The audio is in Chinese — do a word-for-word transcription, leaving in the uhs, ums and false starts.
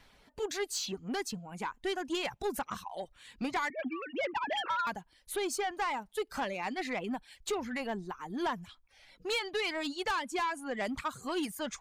不知情的情况下，对他爹也不咋好，没咋认练打的。所以现在啊，最可怜的是谁呢？就是这个兰兰呐、啊。面对着一大家子的人，他何以自处